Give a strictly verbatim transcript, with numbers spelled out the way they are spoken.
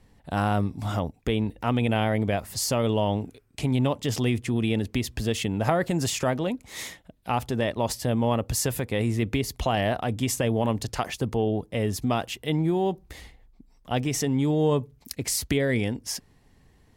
um, well, been umming and ahhing about for so long. Can you not just leave Jordy in his best position? The Hurricanes are struggling after that loss to Moana Pacifica. He's their best player. I guess they want him to touch the ball as much. In your, I guess, in your experience,